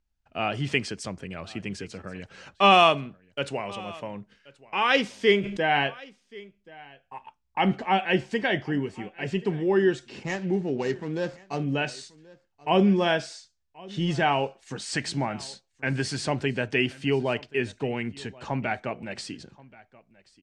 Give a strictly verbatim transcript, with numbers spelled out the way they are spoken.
Uh, he thinks it's something else. He thinks it's a hernia. Um, that's why I was on my phone. I think that I'm. I think I agree with you. I think the Warriors can't move away from this unless, unless he's out for six months, and this is something that they feel like is going to come back up next season.